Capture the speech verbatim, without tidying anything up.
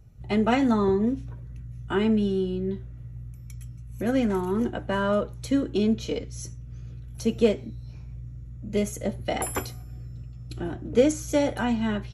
And by long, I mean really long, about two inches to get this effect. Uh, this set I have